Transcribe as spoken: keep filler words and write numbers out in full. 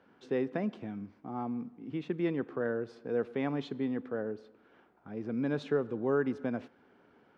Today, thank him. Um, he should be in your prayers. Their family should be in your prayers. Uh, he's a minister of the word. He's been a